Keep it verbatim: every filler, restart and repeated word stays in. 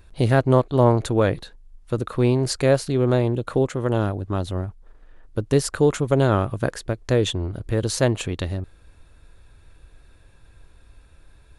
He had not long to wait, for the queen scarcely remained a quarter of an hour with Mazarin, but this quarter of an hour of expectation appeared a century to him.